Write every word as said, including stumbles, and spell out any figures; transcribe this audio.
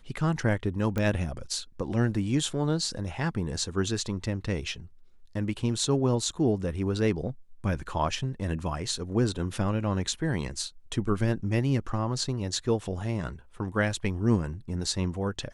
He contracted no bad habits, but learned the usefulness and happiness of resisting temptation, and became so well schooled that he was able, by the caution and advice of wisdom founded on experience, to prevent many a promising and skillful hand from grasping ruin in the same vortex.